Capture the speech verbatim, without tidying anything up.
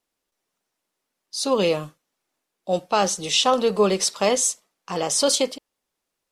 Sourires. On passe du Charles-de-Gaulle Express à la Société.